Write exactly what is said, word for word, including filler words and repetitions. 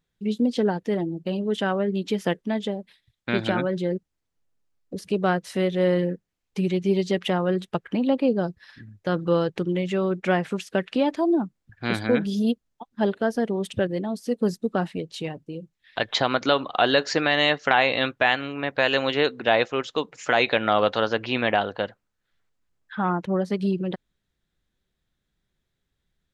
बीच में चलाते रहना, कहीं वो चावल नीचे सट ना जाए, फिर हम्म। चावल जल। उसके बाद फिर धीरे धीरे जब चावल पकने लगेगा, तब अ, तुमने जो ड्राई फ्रूट्स कट किया था ना, हम्म। उसको हम्म। घी हल्का सा रोस्ट कर देना, उससे खुशबू काफी अच्छी आती है। अच्छा, मतलब अलग से मैंने फ्राई पैन में पहले मुझे ड्राई फ्रूट्स को फ्राई करना होगा थोड़ा सा घी में डालकर। हाँ, थोड़ा सा घी में